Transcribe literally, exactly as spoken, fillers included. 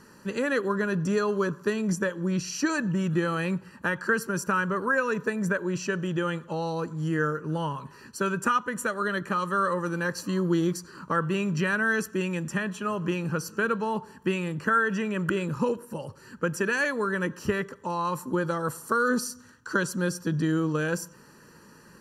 In it, we're going to deal with things that we should be doing at Christmas time, but really things that we should be doing all year long. So the topics that we're going to cover over the next few weeks are being generous, being intentional, being hospitable, being encouraging, and being hopeful. But today, we're going to kick off with our first Christmas to-do list.